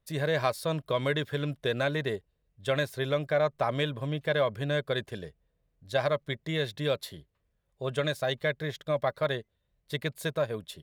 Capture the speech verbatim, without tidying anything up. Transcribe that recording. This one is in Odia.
ମସିହାରେ ହାସନ୍ କମେଡି ଫିଲ୍ମ ତେନାଲିରେ ଜଣେ ଶ୍ରୀଲଙ୍କାର ତାମିଲ୍ ଭୂମିକାରେ ଅଭିନୟ କରିଥିଲେ ଯାହାର ପିଟିଏସ୍‌ଡି ଅଛି ଓ ଜଣେ ସାଇକିଆଟ୍ରିଷ୍ଟ୍‌ଙ୍କ ପାଖରେ ଚିକିତ୍ସିତ ହେଉଛି ।